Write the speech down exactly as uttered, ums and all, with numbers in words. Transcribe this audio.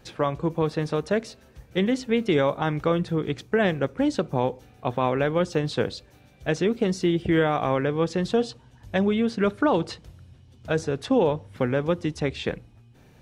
from Kupo Sensor Techs. In this video, I'm going to explain the principle of our level sensors. As you can see, here are our level sensors, and we use the float as a tool for level detection.